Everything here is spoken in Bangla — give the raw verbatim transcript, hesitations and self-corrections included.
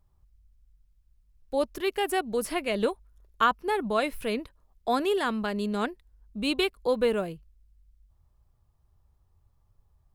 পত্রিকা যা বোঝা গেল, আপনার বয়ফ্রেণ্ড অনিল আম্বানি নন, বিবেক ওবেরয়